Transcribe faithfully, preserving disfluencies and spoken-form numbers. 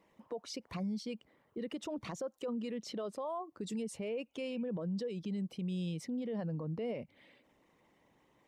복식, 단식 이렇게 총 다섯 경기를 치러서 그중에 세 게임을 먼저 이기는 팀이 승리를 하는 건데